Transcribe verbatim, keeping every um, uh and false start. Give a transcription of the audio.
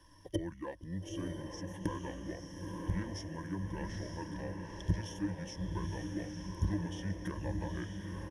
اور یعقوب سے یوسف پیدا ہوا۔ یہ اس مریم کا شوہر تھا جس سے یسوع پیدا ہوا جو مسیح کہلاتا ہے۔